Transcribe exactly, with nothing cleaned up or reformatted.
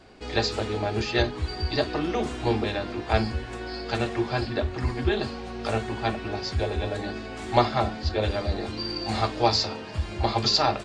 Kita sebagai manusia tidak perlu membela Tuhan, karena Tuhan tidak perlu dibela, karena Tuhan adalah segala-galanya, maha segala-galanya, maha kuasa, maha besar.